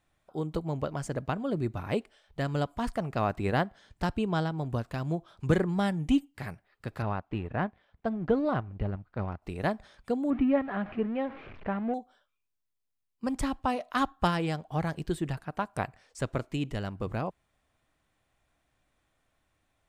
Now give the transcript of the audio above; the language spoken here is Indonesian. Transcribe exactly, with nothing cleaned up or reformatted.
untuk membuat masa depanmu lebih baik dan melepaskan kekhawatiran, tapi malah membuat kamu bermandikan kekhawatiran, tenggelam dalam kekhawatiran, kemudian akhirnya kamu mencapai apa yang orang itu sudah katakan. Seperti dalam beberapa